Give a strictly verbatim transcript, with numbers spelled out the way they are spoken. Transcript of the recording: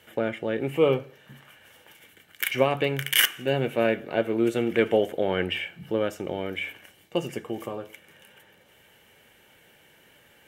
flashlight. And for dropping them, if I ever lose them, they're both orange, fluorescent orange. Plus it's a cool color.